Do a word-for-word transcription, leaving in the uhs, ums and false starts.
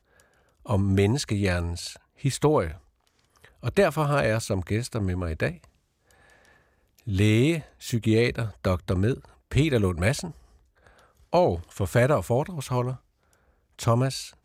om menneskehjernens historie. Og derfor har jeg som gæster med mig i dag læge, psykiater, doktor med Peter Lund Madsen og forfatter og foredragsholder Thomas